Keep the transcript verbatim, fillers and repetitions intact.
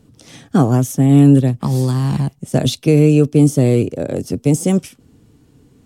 Olá, Sandra. Olá. Sabes que eu pensei, eu penso sempre,